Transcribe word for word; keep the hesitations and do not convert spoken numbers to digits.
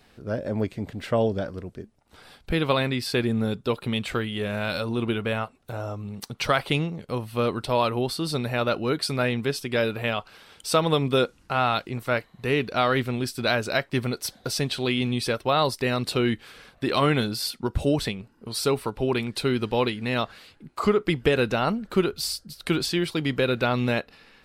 that, and we can control that a little bit. Peter V'landys said in the documentary uh, a little bit about um, tracking of uh, retired horses and how that works, and they investigated how some of them that are in fact dead are even listed as active, and it's essentially in New South Wales down to the owners reporting or self-reporting to the body. Now, could it be better done? Could it could it seriously be better done that